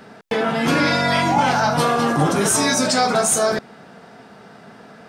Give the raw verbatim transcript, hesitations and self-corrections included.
Não preciso te abraçar.